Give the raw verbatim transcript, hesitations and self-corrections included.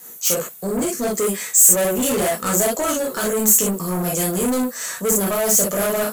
щоб уникнути свавілля, а за кожним римським громадянином визнавалося право